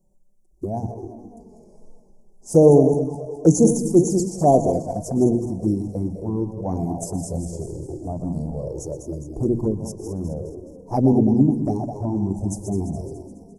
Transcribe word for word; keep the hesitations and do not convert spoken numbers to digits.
Yeah. So it's just it's just tragic that someone who could be a worldwide sensation, like Marvin Gaye was, at the pinnacle of his career, having to move back home with his family